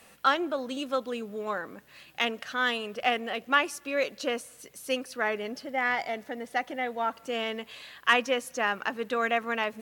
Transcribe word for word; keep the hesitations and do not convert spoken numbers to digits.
unbelievably warm and kind, and like my spirit just sinks right into that. And from the second I walked in, I just um, I've adored everyone I've